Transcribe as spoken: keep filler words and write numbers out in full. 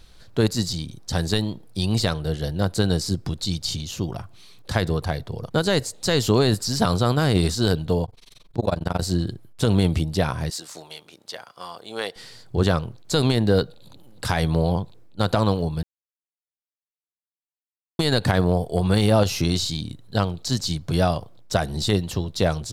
对自己产生影响的人，那真的是不计其数啦，太多太多了。那在在所谓的职场上，那也是很多，不管他是正面评价还是负面评价啊，因为我讲正面的楷模，那当然我们正面的楷模，我们也要学习让自己不要展现出这样子